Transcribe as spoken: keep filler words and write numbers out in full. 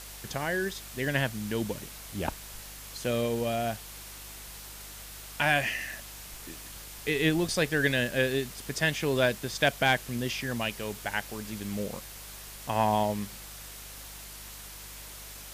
retires, they're going to have nobody. Yeah. So, uh, I, it, it looks like they're going to, uh, it's potential that the step back from this year might go backwards even more. Um,